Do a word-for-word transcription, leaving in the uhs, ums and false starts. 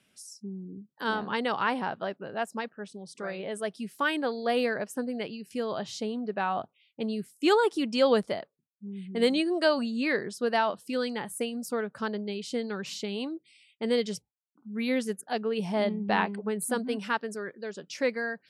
Mm, yeah. Um, I know I have, like, that's my personal story, right. is like you find a layer of something that you feel ashamed about and you feel like you deal with it. Mm-hmm. And then you can go years without feeling that same sort of condemnation or shame. And then it just rears its ugly head mm-hmm. back when something mm-hmm. happens or there's a trigger